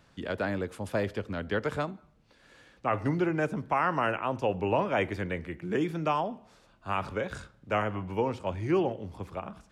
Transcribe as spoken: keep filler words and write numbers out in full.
die uiteindelijk van vijftig naar dertig gaan? Nou, ik noemde er net een paar, maar een aantal belangrijke zijn denk ik Levendaal, Haagweg. Daar hebben bewoners al heel lang om gevraagd.